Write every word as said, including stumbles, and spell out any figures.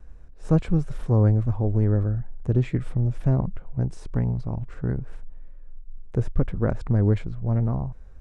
Such was the flowing of the holy river that issued from the fount whence springs all truth. This put to rest my wishes one and all.